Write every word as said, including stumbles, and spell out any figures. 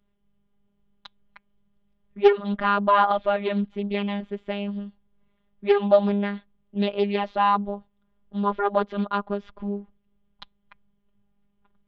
Wiem nkaba ofa wiem tibia na nsesɛn wiem bomuna me area sabo mmɔfra bottom akɔ school